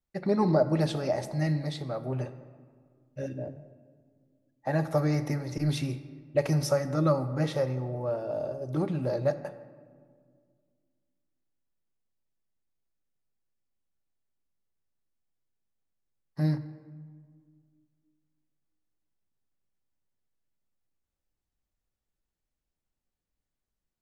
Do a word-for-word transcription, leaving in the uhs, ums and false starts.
كانت منهم مقبولة شوية، أسنان ماشي مقبولة. آه، علاج طبيعي تم- تمشي. لكن صيدلة وبشري ودول لأ. مم.